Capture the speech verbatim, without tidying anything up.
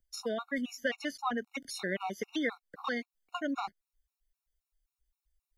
He said, I just want a picture. And I said, here, put him up.